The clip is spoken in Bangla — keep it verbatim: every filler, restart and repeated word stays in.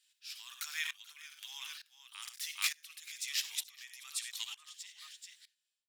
সরকারের বদলের পর আর্থিক ক্ষেত্র থেকে যে সমস্ত নেতিবাচক খবর আসছে